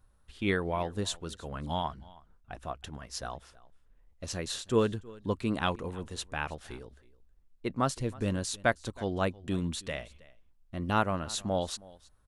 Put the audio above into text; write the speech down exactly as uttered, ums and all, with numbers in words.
Here, while this was going on, I thought to myself, as I stood looking out over this battlefield, it must have been a spectacle like doomsday, and not on a small scale.